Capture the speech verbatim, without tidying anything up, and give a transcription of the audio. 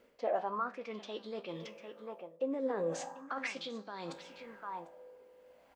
of a multidentate ligand in the lungs. Oxygen binds